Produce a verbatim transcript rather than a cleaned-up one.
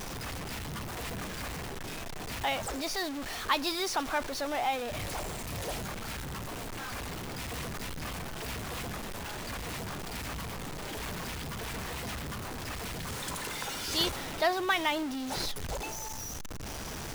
Alright, this is, I did this on purpose, I'm gonna edit. See, those are my nineties.